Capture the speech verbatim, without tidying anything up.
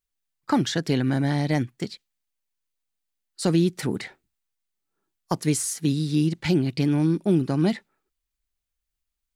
kanskje til og med med renter. Så vi tror at hvis vi gir penger til noen ungdommer,